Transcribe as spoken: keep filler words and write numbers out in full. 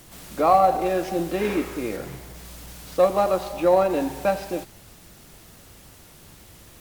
God is indeed here. So let us join in festive